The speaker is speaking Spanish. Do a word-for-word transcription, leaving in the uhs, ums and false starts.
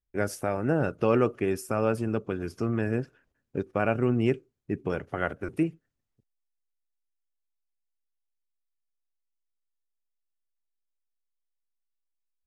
gastado nada. Todo lo que he estado haciendo pues estos meses es para reunir y poder pagarte a ti.